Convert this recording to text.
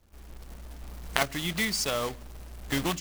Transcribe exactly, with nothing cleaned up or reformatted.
After you do so, Google